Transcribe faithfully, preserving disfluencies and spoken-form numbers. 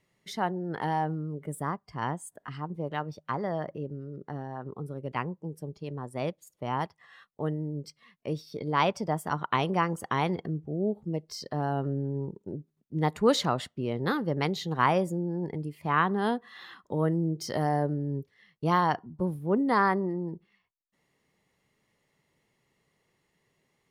Schon, ähm, gesagt hast, haben wir, glaube ich, alle eben, ähm, unsere Gedanken zum Thema Selbstwert. Und ich leite das auch eingangs ein im Buch mit, ähm, Naturschauspielen, ne? Wir Menschen reisen in die Ferne und, ähm, ja, bewundern